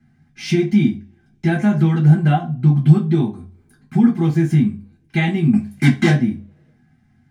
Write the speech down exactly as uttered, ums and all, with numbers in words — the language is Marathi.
शेती, त्याचा जोडधंदा दुग्धोद्योग, फूड प्रोसेसिंग, कॅनिंग इत्यादी.